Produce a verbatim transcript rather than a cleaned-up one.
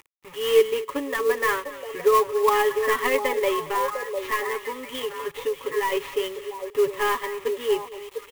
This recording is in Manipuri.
ꯒꯤ ꯂꯤꯈꯨꯟ ꯑꯃꯅ ꯔꯣꯛꯋꯥꯜ ꯁꯍꯔꯗ ꯂꯩꯕ ꯁꯥꯟꯅꯕꯨꯡꯒꯤ ꯈꯨꯠꯁꯨ ꯈꯨꯠꯂꯥꯏꯁꯤꯡ ꯇꯨꯊꯍꯟꯕꯒꯤ